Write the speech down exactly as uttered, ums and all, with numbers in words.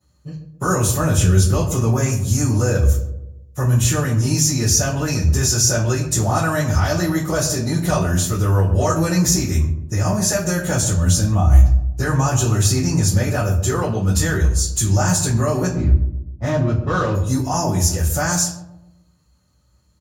Burroughs Furniture is built for the way you live. From ensuring easy assembly and disassembly to honoring highly requested new colors for their award-winning seating, they always have their customers in mind. Their modular seating is made out of durable materials to last and grow with you. And with Burrow, you always get fast,